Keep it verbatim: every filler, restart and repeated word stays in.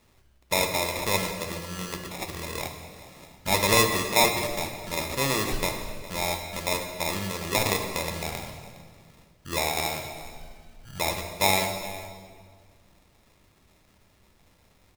Alkaa Donnerin myyntikohdalla. Täältä löytyy kaikista soluista ja ne vaikuttaa immuunijärjestelmään. Ja vaikuttaa